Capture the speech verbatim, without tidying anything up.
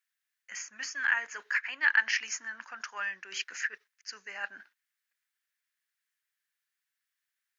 Es müssen also keine anschließenden Kontrollen durchgeführt zu werden.